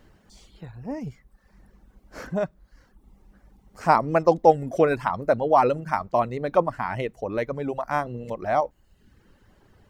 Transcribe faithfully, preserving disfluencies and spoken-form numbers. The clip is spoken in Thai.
เฮ้ยถามมันตรงๆมึงควรจะถามตั้งแต่เมื่อวานแล้วมึงถามตอนนี้มันก็มาหาเหตุผลอะไรก็ไม่รู้มาอ้างมึงหมดแล้ว